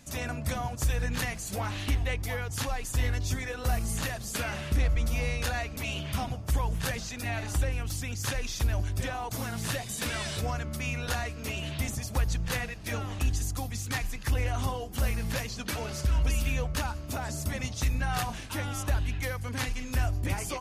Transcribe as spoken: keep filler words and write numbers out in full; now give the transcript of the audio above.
Then I'm gone to the next one. Hit that girl twice and I treat her like stepson. Pimpin', you ain't like me. I'm a professional. They say I'm sensational. Dog when I'm sexing them. Wanna be like me. This is what you better do. Eat your Scooby snacks and clear a whole plate of vegetables. But still pop, pot, spinach and all. Can you stop your girl from hanging up? Pick